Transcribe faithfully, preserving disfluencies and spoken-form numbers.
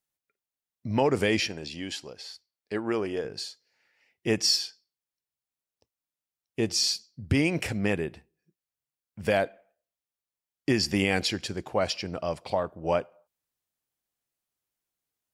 motivation is useless. It really is. It's, it's being committed that is the answer to the question of, Clark, what